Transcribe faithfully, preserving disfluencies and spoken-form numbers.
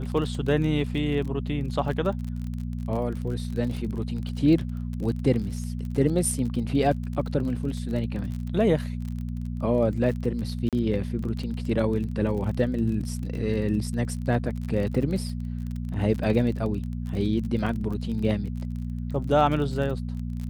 الفول السوداني فيه بروتين صح كده؟ اه الفول السوداني فيه بروتين كتير، والترمس الترمس يمكن فيه أك... اكتر من الفول السوداني كمان. لا يا اخي. اه لا الترمس فيه فيه بروتين كتير اوي. انت لو هتعمل السناكس بتاعتك ترمس هيبقى جامد اوي، هيدي معاك بروتين جامد. طب ده اعمله ازاي يا اسطى؟